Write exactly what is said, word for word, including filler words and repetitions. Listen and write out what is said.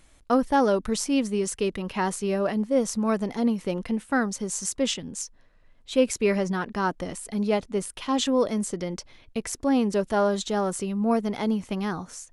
Othello perceives the escaping Cassio, and this, more than anything, confirms his suspicions. Shakespeare has not got this, and yet this casual incident explains Othello's jealousy more than anything else.